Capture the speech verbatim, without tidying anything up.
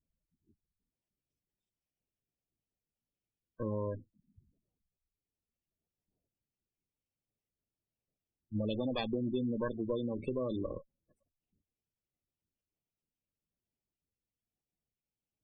اه. امال الاجانب عندهم دين برضه زينا وكده ولا؟